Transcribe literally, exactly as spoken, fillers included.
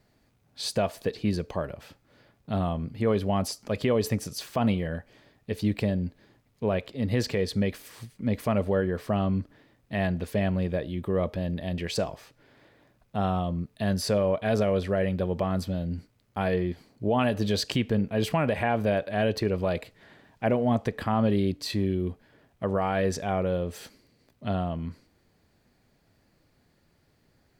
stuff that he's a part of. Um, he always wants, like, he always thinks it's funnier if you can, like in his case, make, make fun of where you're from and the family that you grew up in and yourself. Um, and so as I was writing Double Bondsman, I wanted to just keep in, I just wanted to have that attitude of like, I don't want the comedy to arise out of, um,